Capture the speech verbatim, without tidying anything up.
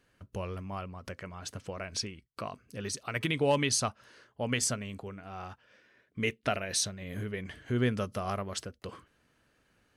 puolelle maailmaa tekemään sitä forensiikkaa. Eli ainakin niin kuin omissa, omissa niin kuin, ää, mittareissa niin hyvin, hyvin tota, arvostettu